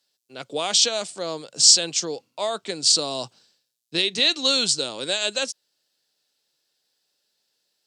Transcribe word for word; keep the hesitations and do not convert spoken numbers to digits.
Naquasha from Central Arkansas. They did lose, though, and that, that's